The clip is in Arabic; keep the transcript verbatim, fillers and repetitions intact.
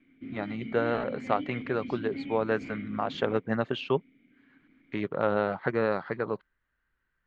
يعني ده ساعتين كده كل أسبوع لازم مع الشباب هنا في الشغل، بيبقى حاجة حاجة لطيفة.